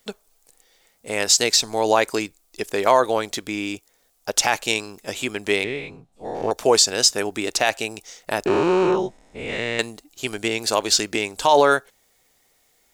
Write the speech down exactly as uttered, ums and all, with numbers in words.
And snakes are more likely, if they are going to be attacking a human being or poisonous, they will be attacking at the will. And human beings obviously being taller